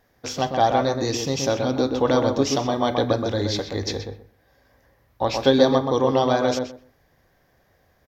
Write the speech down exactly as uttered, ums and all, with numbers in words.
ના કારણે દેશની સરહદો થોડા વધુ સમય માટે બંધ રહી શકે છે. ઓસ્ટ્રેલિયામાં કોરોના વાયરસ